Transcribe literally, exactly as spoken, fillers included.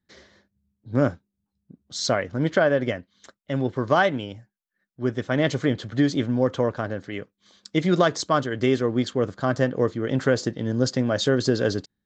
Huh. Sorry, let me try that again. And will provide me with the financial freedom to produce even more Torah content for you. If you would like to sponsor a day's or a week's worth of content, or if you are interested in enlisting my services as a